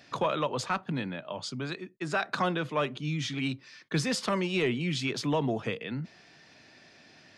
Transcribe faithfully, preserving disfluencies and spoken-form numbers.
quite a lot was happening at Ossett. Is, is that kind of like usually, because this time of year, usually it's Lommel hitting.